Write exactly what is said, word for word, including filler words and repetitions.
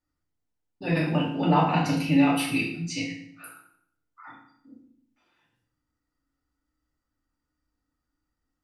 对，我我老板整天都要处理文件。